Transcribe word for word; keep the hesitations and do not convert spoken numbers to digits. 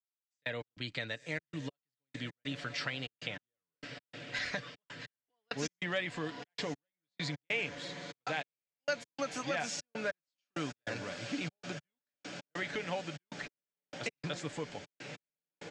that over the weekend that Andrew Luck is going to be ready for training camp. Will he be ready for season games? That let's let's let's yeah. assume that's true. Right. Can he hold the Duke? Or he couldn't hold the Duke? That's, that's the football.